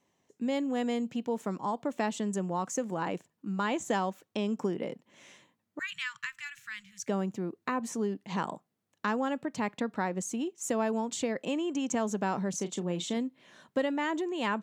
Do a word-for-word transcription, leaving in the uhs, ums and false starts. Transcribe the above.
Men, women, people from all professions and walks of life, myself included. Right now, I've got a friend who's going through absolute hell. I want to protect her privacy, so I won't share any details about her situation, but imagine the